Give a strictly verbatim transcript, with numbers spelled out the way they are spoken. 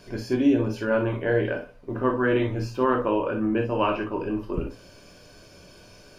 the city and the surrounding area, incorporating historical and mythological influence.